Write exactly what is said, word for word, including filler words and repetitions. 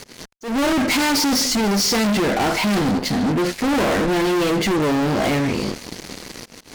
The road passes through the center of Hamilton before running into rural areas.